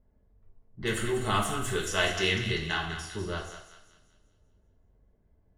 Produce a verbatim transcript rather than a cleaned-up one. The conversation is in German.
Der Flughafen führt seitdem den Namenszusatz.